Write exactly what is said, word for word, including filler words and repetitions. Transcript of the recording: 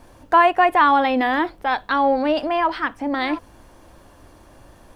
ก้อยก้อยจะเอาอะไรนะจะเอาไม่ไม่เอาผักใช่ไหม